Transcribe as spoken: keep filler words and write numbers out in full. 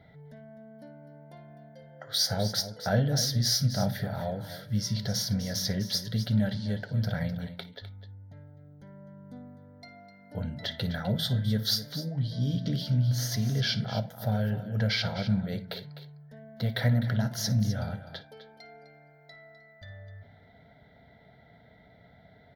Du saugst all das Wissen dafür auf, wie sich das Meer selbst regeneriert und reinigt. Und genauso wirfst du jeglichen seelischen Abfall oder Schaden weg, der keinen Platz in dir hat.